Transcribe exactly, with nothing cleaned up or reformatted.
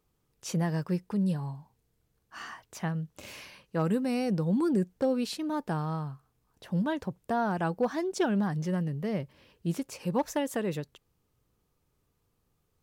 지나가고 있군요. 아, 참 여름에 너무 늦더위 심하다. 정말 덥다라고 한 지 얼마 안 지났는데 이제 제법 쌀쌀해졌죠.